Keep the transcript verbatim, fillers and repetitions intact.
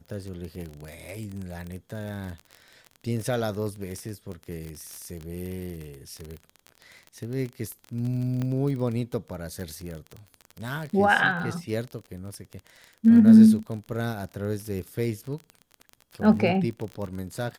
Entonces yo le dije, güey, la neta, piénsala dos veces porque se ve, se ve, se ve que es muy bonito para ser cierto. Ah, que wow. sí, que es cierto, que no sé qué. Bueno, uh-huh. hace su compra a través de Facebook, con okay. un tipo por mensaje.